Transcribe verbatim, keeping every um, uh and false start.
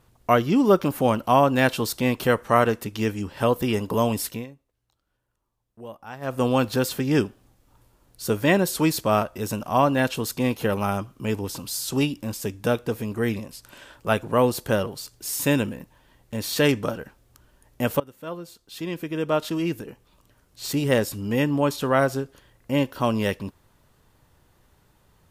Are you looking for an all-natural skincare product to give you healthy and glowing skin? Well, I have the one just for you. Savannah Sweet Spot is an all-natural skincare line made with some sweet and seductive ingredients like rose petals, cinnamon, and shea butter. And for the fellas, she didn't forget about you either. She has men moisturizer and cognac.